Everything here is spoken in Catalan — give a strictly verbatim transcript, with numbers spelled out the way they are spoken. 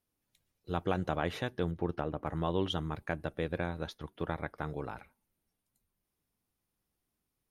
La planta baixa té un portal de permòdols emmarcat de pedra d'estructura rectangular.